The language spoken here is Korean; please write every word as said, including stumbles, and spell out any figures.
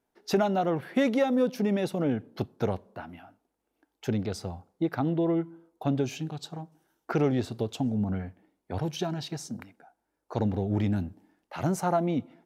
지난날을 회개하며 주님의 손을 붙들었다면 주님께서 이 강도를 건져주신 것처럼 그를 위해서도 천국문을 열어주지 않으시겠습니까? 그러므로 우리는 다른 사람이